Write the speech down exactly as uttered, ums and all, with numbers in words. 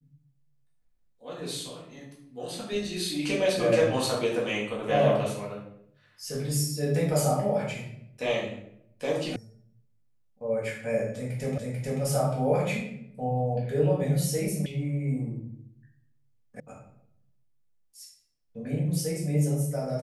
Olha só, e bom saber disso. E o que mais que é É, bom saber também quando viajar ó, para fora? você preci- você tem passaporte? Tenho. Tenho que. Ótimo. É, tem que ter um passaporte com pelo menos seis meses de, no mínimo seis meses antes da data